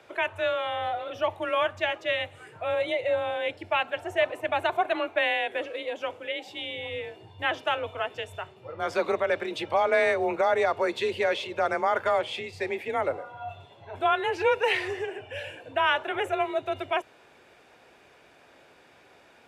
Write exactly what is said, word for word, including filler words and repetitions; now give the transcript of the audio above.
jucat uh, jocul lor, ceea ce uh, e, uh, echipa adversă se, se baza foarte mult pe, pe jocul ei și ne-a ajutat lucrul acesta. Urmează grupele principale, Ungaria, apoi Cehia și Danemarca și semifinalele. Doamne ajută! Da, trebuie să luăm totul pas.